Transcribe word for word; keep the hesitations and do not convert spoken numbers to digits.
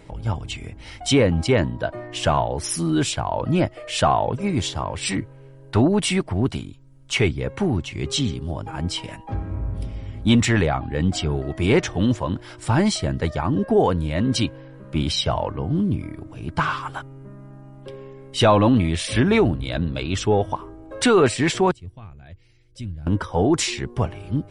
要诀，渐渐的少思少念，少遇少事，独居谷底，却也不觉寂寞难遣。因知两人久别重逢，反显得杨过年纪比小龙女为大了。小龙女十六年没说话，这时说起话来竟然口齿不灵。